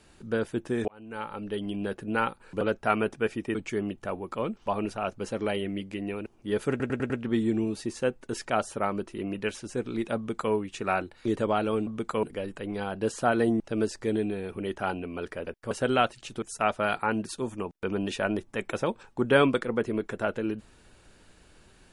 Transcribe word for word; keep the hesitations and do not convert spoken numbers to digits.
በፍትህ ዋና አምደኝነትና በሁለት ዓመት በፊቶቹ የሚታወቀውን በአሁኑ ሰዓት በስር ላይ የሚገኘውን የፍርድ ብይኑ ሲሰጥ እስከ አስር ዓመት የሚደርስ እስር ሊጠብቀው ይችላል የተባለውን ብቀው ጋዜጠኛ ደሳለኝ ተመስገንን ሁኔታ እንመልከት። ከሰላ ትችቱ የተጻፈ አንድ ጽሑፍ ነው በመነሻነት የተጠቀሰው። ጉዳዩን በቅርበት የመከታተል